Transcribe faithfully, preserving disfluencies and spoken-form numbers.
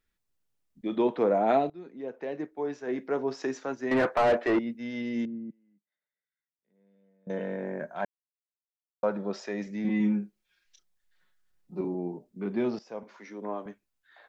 do doutorado e até depois aí para vocês fazerem a parte aí de é, a de vocês de do meu Deus do céu, me fugiu o nome